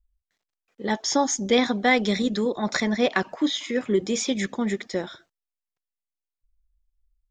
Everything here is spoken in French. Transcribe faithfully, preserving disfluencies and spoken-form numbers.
L'absence d'airbag rideau entraînerait à coup sûr le décès du conducteur.